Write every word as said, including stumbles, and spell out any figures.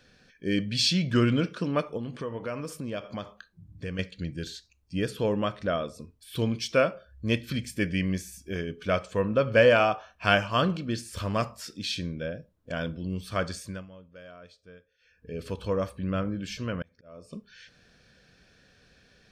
bir şeyi görünür kılmak, onun propagandasını yapmak demek midir diye sormak lazım. Sonuçta Netflix dediğimiz platformda veya herhangi bir sanat işinde, yani bunun sadece sinema veya işte fotoğraf bilmem ne düşünmemek lazım.